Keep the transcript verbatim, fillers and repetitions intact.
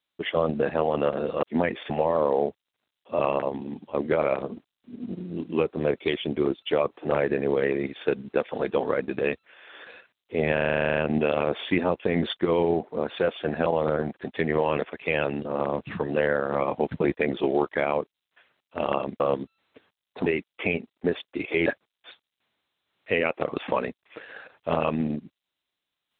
Shonda Helena, uh, you might tomorrow. Um, I've got to let the medication do its job tonight anyway. He said definitely don't ride today. And uh, see how things go, assess in Helena, and continue on if I can uh, from there. Uh, hopefully things will work out. Um, um, they taint misbehaved. Hey, I thought it was funny. Um,